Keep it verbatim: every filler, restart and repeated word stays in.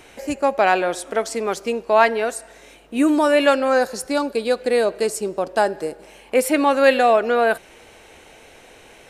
para los próximos cinco años y un modelo nuevo de gestión que yo creo que es importante. Ese modelo nuevo de